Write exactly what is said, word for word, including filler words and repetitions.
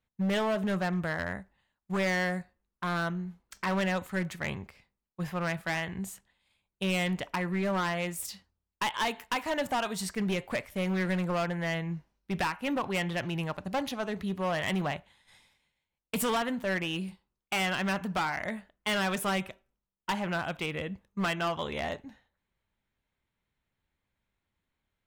middle of November where um, I went out for a drink with one of my friends, and I realized I, I, I kind of thought it was just going to be a quick thing. We were going to go out and then be back in, but we ended up meeting up with a bunch of other people. And anyway, it's eleven thirty and I'm at the bar, and I was like, I have not updated my novel yet.